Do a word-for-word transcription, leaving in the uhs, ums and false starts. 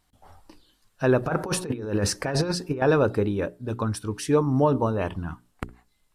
A la part posterior de les cases hi ha la vaqueria, de construcció molt moderna.